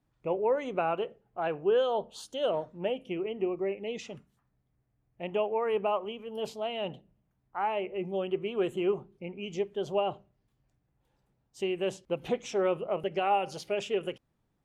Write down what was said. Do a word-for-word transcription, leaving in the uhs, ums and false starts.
Don't worry about it. I will still make you into a great nation. And don't worry about leaving this land. I am going to be with you in Egypt as well. See, this the picture of, of the gods, especially of the